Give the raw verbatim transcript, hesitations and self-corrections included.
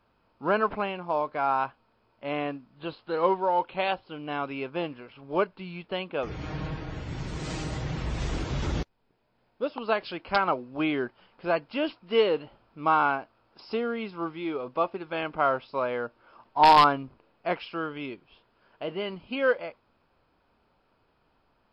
Renner playing Hawkeye, and just the overall cast of now the Avengers. What do you think of it? This was actually kind of weird, because I just did my series review of Buffy the Vampire Slayer on Extra Reviews. And then here at